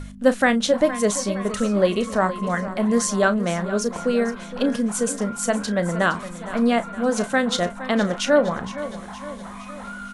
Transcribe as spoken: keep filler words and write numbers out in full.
The friendship existing between Lady Throckmorton and this young man was a queer, inconsistent sentiment enough, and yet was a friendship, and a mature one.